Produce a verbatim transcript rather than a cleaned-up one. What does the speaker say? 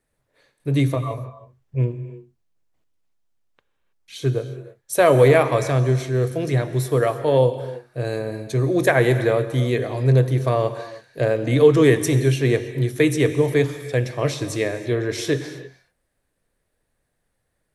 那地方，嗯，是的，塞尔维亚好像就是风景还不错，然后嗯、呃就是物价也比较低，然后那个地方呃离欧洲也近，就是也你飞机也不用飞很长时间，就是是